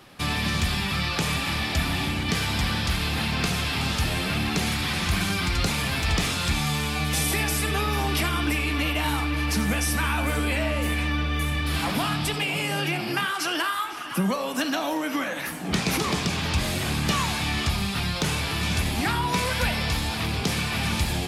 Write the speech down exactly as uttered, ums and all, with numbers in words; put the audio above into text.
The road that no regret.